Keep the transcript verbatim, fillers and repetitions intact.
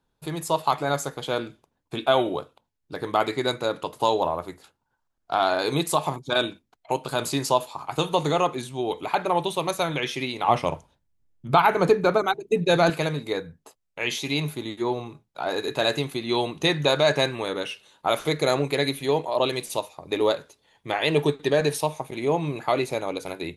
في مية صفحه هتلاقي نفسك فشلت في الاول، لكن بعد كده انت بتتطور على فكره. آه، مية صفحه فشلت، حط خمسين صفحه، هتفضل تجرب اسبوع لحد لما توصل مثلا ل عشرين عشرة. بعد ما تبدا بقى معاك تبدا بقى الكلام الجد، عشرين في اليوم، آه، تلاتين في اليوم، تبدا بقى تنمو يا باشا. على فكره ممكن اجي في يوم اقرا لي مية صفحه دلوقتي، مع اني كنت بادئ في صفحه في اليوم من حوالي سنه ولا سنتين.